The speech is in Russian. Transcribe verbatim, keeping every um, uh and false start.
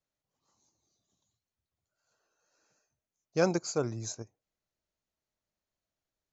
яндекс с алисой